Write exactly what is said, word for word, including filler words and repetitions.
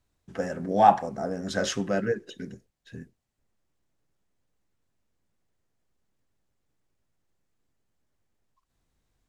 súper guapo también, o sea, súper... Sí.